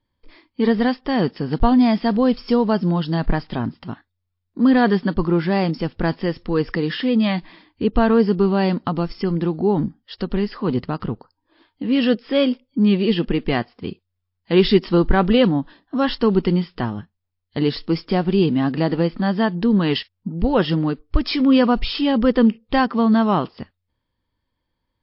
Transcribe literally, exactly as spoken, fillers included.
и разрастаются, заполняя собой все возможное пространство. Мы радостно погружаемся в процесс поиска решения и порой забываем обо всем другом, что происходит вокруг. Вижу цель, не вижу препятствий. Решить свою проблему во что бы то ни стало. Лишь спустя время, оглядываясь назад, думаешь: «Боже мой, почему я вообще об этом так волновался?»